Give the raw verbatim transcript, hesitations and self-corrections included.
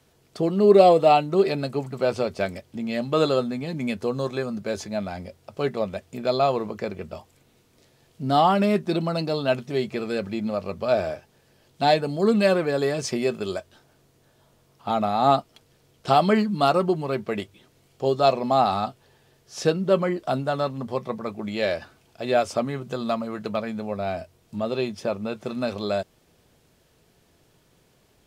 தொண்ணூறாவது ஆண்டு என்னை கூப்பிட்டு பேச வச்சாங்க. நீங்கள் எண்பதில் வந்தீங்க, நீங்கள் தொண்ணூறுலேயே வந்து பேசுங்க. நாங்கள் போயிட்டு வந்தேன். இதெல்லாம் ஒரு பக்கம் இருக்கட்டும். நானே திருமணங்கள் நடத்தி வைக்கிறது அப்படின்னு வர்றப்ப நான் இதை முழு நேர வேலையாக செய்யறதில்லை. ஆனால் தமிழ் மரபு முறைப்படி இப்போ உதாரணமாக செந்தமிழ் அந்தணர்னு போற்றப்படக்கூடிய ஐயா சமீபத்தில் நம்மை விட்டு மறைந்து போன மதுரையை சார்ந்த திருநகரில்